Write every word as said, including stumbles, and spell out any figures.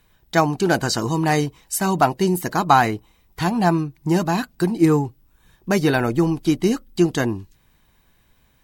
Trong chương trình thời sự hôm nay, sau bản tin sẽ có bài Tháng năm nhớ Bác kính yêu. Bây giờ là nội dung chi tiết chương trình.